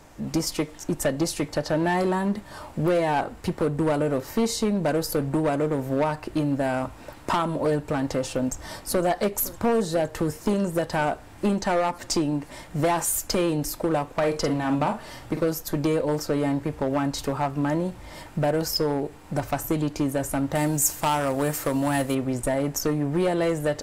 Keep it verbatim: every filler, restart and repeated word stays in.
district, it's a district at an island where people do a lot of fishing, but also do a lot of work in the palm oil plantations. So the exposure to things that are interrupting their stay in school are quite a number, because today also young people want to have money, but also the facilities are sometimes far away from where they reside. So you realize that